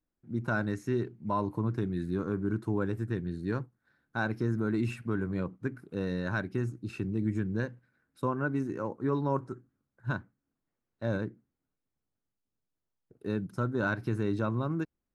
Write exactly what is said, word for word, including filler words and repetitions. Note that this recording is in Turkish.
Bir tanesi balkonu temizliyor, öbürü tuvaleti temizliyor. Herkes böyle iş bölümü yaptık. Ee, herkes işinde gücünde. Sonra biz o- yolun orta... Heh, evet. E, tabii herkes heyecanlandı.